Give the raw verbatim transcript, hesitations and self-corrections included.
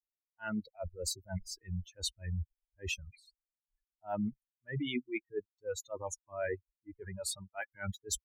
and adverse events in chest pain patients. Um, maybe we could uh, start off by you giving us some background to this